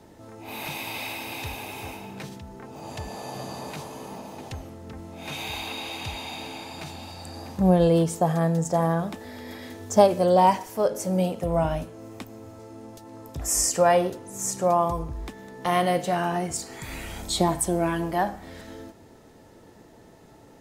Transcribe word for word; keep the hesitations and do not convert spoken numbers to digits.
Release the hands down. Take the left foot to meet the right. Straight, strong, energized, chaturanga.